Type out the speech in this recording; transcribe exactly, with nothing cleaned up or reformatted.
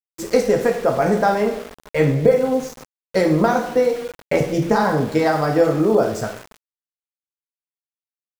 Este efecto aparece tamén en Venus, en Marte e Titán, que é a maior lúa de Saturno.